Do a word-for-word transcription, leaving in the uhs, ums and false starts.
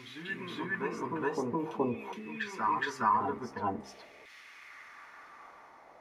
Süden, Süden und Westen von Salem begrenzt.